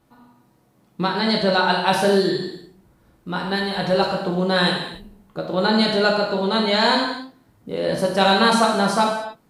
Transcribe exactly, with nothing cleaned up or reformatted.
maknanya adalah al-asl, maknanya adalah keturunan. Keturunannya adalah keturunan yang ya, secara nasab-nasab